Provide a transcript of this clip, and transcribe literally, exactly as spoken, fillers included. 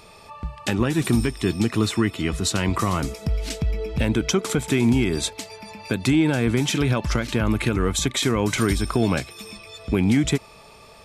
and later convicted Nicholas Reiki of the same crime. And it took fifteen years, but D N A eventually helped track down the killer of six-year-old Teresa Cormack when new tech